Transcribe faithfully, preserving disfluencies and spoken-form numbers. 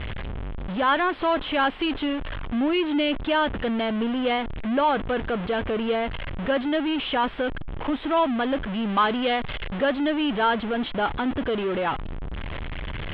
ग्यारह सौ छियासी च मुइज ने क्यात कन्नै मिलियै लाहौर पर कब्जा करियै गजनवी शासक खुसरो मलिक गी मारियै गजनवी राजवंश दा अंत करी ओड़ेआ।